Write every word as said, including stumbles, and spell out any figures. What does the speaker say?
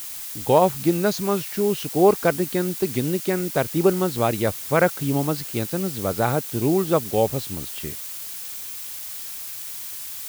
گولف گِنٛدنَس منٛز چھُ سکور کرنہٕ کٮ۪ن تہٕ گِنٛدنہٕ کٮ۪ن ترتیبَن منٛز واریاہ فرق، یِمَو منٛز کینٛژن ہٕنٛز وضاحت رولز آف گولفَس منٛز چھِ۔